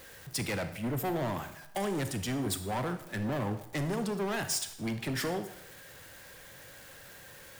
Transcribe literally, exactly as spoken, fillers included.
To get a beautiful lawn, all you have to do is water and mow, and they'll do the rest. Weed control,